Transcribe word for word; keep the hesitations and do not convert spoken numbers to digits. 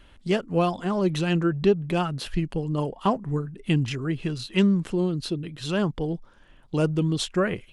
Yet while Alexander did God's people no outward injury, his influence and example led them astray.